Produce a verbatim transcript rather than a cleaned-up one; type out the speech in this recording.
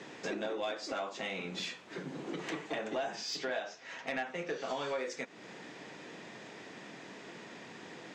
and no lifestyle change and less stress. And I think that the only way it's going to